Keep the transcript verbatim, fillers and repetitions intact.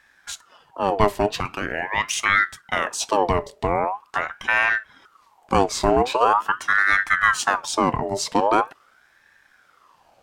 And if you check out our website at skill depth dog dot com. Thanks so much again for tuning into this episode of The Skill Depth.